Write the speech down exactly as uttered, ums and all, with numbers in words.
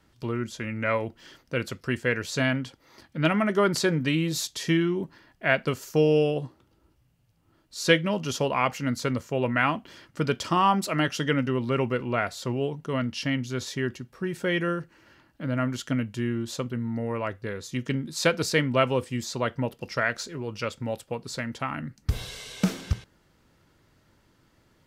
blue so you know that it's a pre-fader send. And then I'm going to go ahead and send these two at the full signal. Just hold option and send the full amount. For the toms, I'm actually going to do a little bit less. So we'll go ahead and change this here to pre-fader. And then I'm just going to do something more like this. You can set the same level if you select multiple tracks. It will adjust multiple at the same time.